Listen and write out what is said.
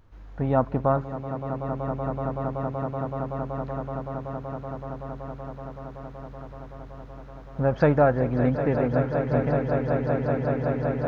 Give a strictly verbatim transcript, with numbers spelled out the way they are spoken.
तो ये आपके पास वेबसाइट आ जाएगी, लिंक दे देगा।